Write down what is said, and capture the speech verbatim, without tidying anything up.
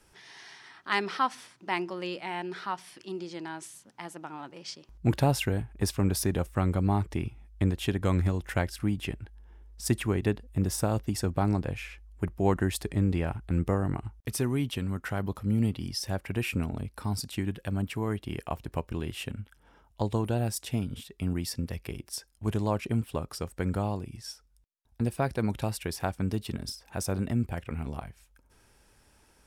I'm half Bengali and half indigenous as a Bangladeshi. Mukhtasareh is from the city of Rangamati in the Chittagong Hill Tracts region, situated in the southeast of Bangladesh with borders to India and Burma. It's a region where tribal communities have traditionally constituted a majority of the population, although that has changed in recent decades with a large influx of Bengalis. And the fact that Mukhtasareh is half indigenous has had an impact on her life.